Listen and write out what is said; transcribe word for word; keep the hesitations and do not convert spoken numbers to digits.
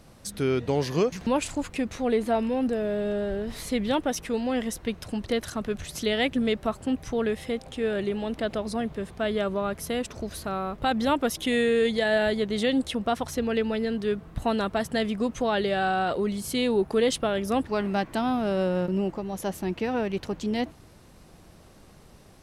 C'est dangereux. Moi je trouve que pour les amendes euh, c'est bien parce qu'au moins ils respecteront peut-être un peu plus les règles, mais par contre pour le fait que les moins de quatorze ans ils peuvent pas y avoir accès, je trouve ça pas bien parce qu'il y a, y a des jeunes qui n'ont pas forcément les moyens de prendre un pass Navigo pour aller à, au lycée ou au collège par exemple. Ouais, le matin, euh, nous on commence à cinq heures, les trottinettes.